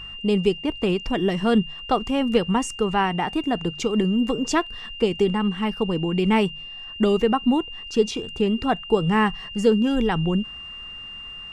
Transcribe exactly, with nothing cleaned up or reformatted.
Nên việc tiếp tế thuận lợi hơn, cộng thêm việc Moscow đã thiết lập được chỗ đứng vững chắc kể từ năm hai không một bốn đến nay. Đối với Bakhmut, chiến chiến thuật của Nga dường như là muốn